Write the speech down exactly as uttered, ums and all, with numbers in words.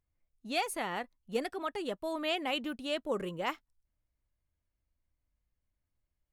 ஏன் சார் எனக்கு மட்டும் எப்பவுமே நைட் டியூட்டியே போடுறீங்க?